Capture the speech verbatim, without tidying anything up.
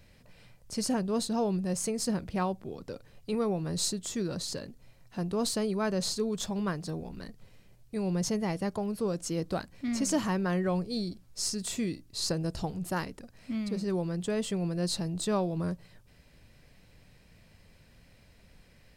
其实很多时候我们的心是很漂泊的，因为我们失去了神，很多神以外的事物充满着我们，因为我们现在也在工作的阶段、嗯、其实还蛮容易失去神的同在的、嗯、就是我们追寻我们的成就，我们